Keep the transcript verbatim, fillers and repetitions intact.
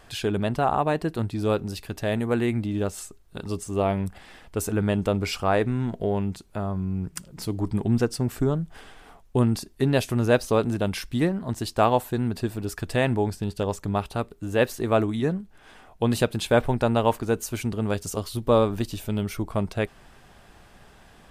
Elemente erarbeitet und die sollten sich Kriterien überlegen, die das sozusagen das Element dann beschreiben und ähm, zur guten Umsetzung führen. Und in der Stunde selbst sollten sie dann spielen und sich daraufhin mithilfe des Kriterienbogens, den ich daraus gemacht habe, selbst evaluieren. Und ich habe den Schwerpunkt dann darauf gesetzt zwischendrin, weil ich das auch super wichtig finde im Schulkontext,